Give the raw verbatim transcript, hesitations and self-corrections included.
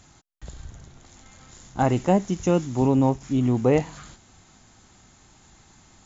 А река течет Бурунов и Любэ.